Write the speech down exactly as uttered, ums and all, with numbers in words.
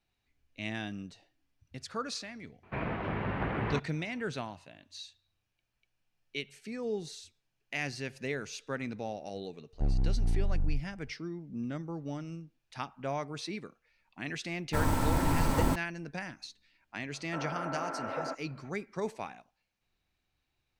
And it's Curtis Samuel. The Commanders' offense, it feels as if they are spreading the ball all over the place. It doesn't feel like we have a true number one top dog receiver. I understand Terry McLaurin has been that in the past. I understand Jahan Dotson has a great profile.